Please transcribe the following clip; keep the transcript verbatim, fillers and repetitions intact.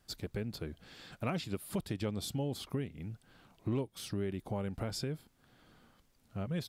skip into. And actually the footage on the small screen looks really quite impressive. Um, it's